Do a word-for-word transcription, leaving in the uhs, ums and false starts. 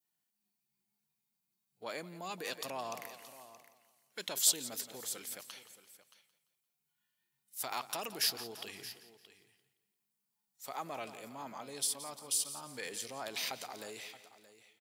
وإما بإقرار بتفصيل مذكور في الفقه، فأقر بشروطه، فأمر الإمام عليه الصلاة والسلام بإجراء الحد عليه